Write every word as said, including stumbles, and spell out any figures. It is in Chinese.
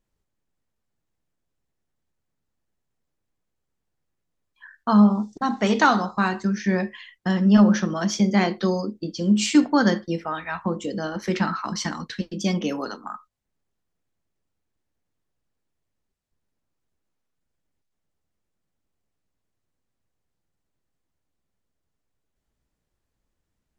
哦，那北岛的话，就是，呃，你有什么现在都已经去过的地方，然后觉得非常好，想要推荐给我的吗？